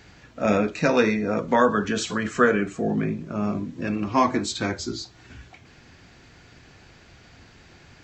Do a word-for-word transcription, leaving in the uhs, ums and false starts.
Uh, Kelly uh, Barber just refretted for me um, in Hawkins, Texas.